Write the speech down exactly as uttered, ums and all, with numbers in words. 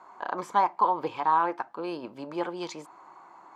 My jsme jako vyhráli takový výběrový řízení